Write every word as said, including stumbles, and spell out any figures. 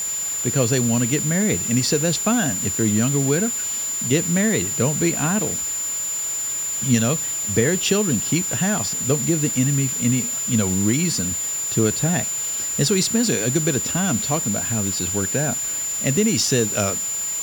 because they want to get married. And he said, that's fine. If you're a younger widow, get married. Don't be idle. You know, bear children, keep the house. Don't give the enemy any, you know, reason to attack. And so he spends a, a good bit of time talking about how this has worked out. And then he said, uh,